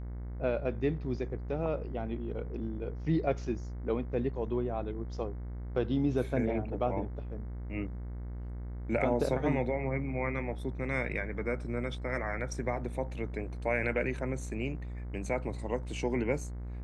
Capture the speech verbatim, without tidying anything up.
آآ قدّمت وذاكرتها يعني الfree access لو أنت ليك عضوية على الwebsite، فدي ميزة تانية يعني فهمتك بعد اه. الامتحان. مم. لا هو فأنت الصراحة اعمل الموضوع مهم، وأنا مبسوط إن أنا يعني بدأت إن أنا أشتغل على نفسي بعد فترة انقطاع. يعني أنا بقالي خمس سنين من ساعة ما اتخرجت شغل بس.